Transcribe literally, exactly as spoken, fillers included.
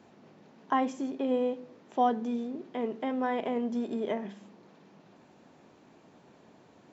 I C A four D and M I N D E F